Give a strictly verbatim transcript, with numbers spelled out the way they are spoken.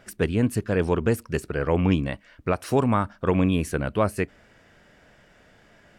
experiențe care vorbesc despre româine, platforma României Sănătoase.